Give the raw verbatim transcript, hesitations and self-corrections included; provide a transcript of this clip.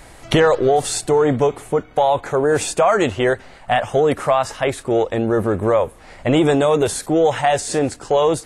Garrett Wolf's storybook football career started here at Holy Cross High School in River Grove. And even though the school has since closed,